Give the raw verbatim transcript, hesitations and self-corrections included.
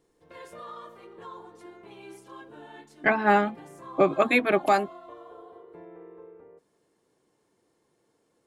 Ajá. O okey, pero, ¿cuán?